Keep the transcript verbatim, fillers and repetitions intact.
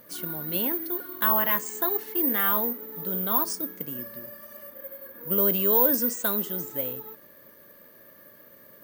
Neste momento, a oração final do nosso trido. Glorioso São José,